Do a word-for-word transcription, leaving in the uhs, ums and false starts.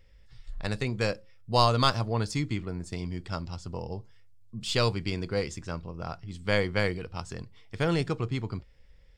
And I think that while they might have one or two people in the team who can pass a ball, Shelvey being the greatest example of that, who's very, very good at passing, if only a couple of people can